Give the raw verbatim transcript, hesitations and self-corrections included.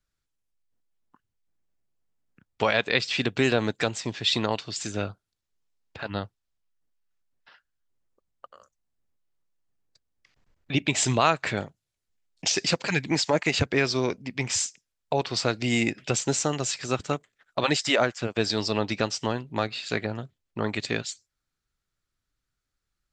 Boah, er hat echt viele Bilder mit ganz vielen verschiedenen Autos, dieser Penner. Lieblingsmarke. Ich, ich habe keine Lieblingsmarke, ich habe eher so Lieblingsautos halt wie das Nissan, das ich gesagt habe. Aber nicht die alte Version, sondern die ganz neuen, mag ich sehr gerne. Neuen G T S.